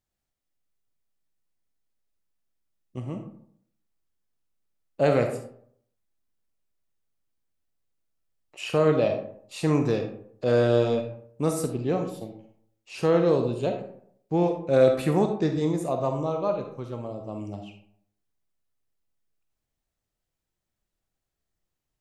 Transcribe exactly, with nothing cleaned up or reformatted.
Hı hı. Evet. Şöyle. Şimdi e, nasıl biliyor musun? Şöyle olacak. Bu e, pivot dediğimiz adamlar var ya, kocaman adamlar.